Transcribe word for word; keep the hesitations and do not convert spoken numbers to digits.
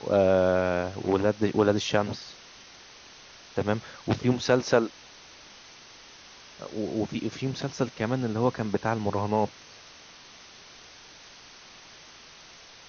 آه، ولاد ولاد الشمس. تمام. وفي مسلسل و- وفي في مسلسل كمان اللي هو كان بتاع المراهنات.